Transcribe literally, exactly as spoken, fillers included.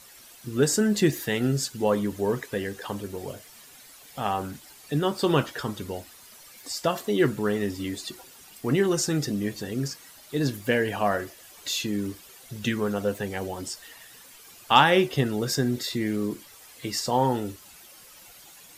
listen to things while you work that you're comfortable with. Um, and not so much comfortable. Stuff that your brain is used to. When you're listening to new things, it is very hard to do another thing at once. I can listen to a song